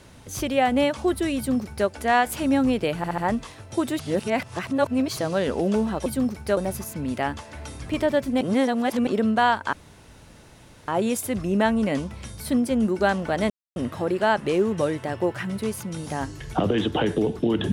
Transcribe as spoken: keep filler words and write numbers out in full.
시리아 내 호주 이중 국적자 세 명에 대한 호주 한국님 시정을 옹호하고 이중 국적을 나섰습니다. 피터 더튼의 정말 이른바 아이에스 미망인은 순진 무감과는 거리가 매우 멀다고 강조했습니다.